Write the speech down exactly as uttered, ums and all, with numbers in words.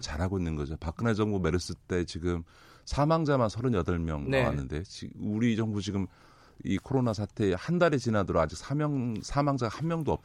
잘하고 있는 거죠. 박근혜 정부 메르스 때 지금 사망자만 서른여덟 명 네. 나왔는데 우리 정부 지금 이 코로나 사태 한 달이 지나도록 아직 사명, 사망자가 한 명도 없,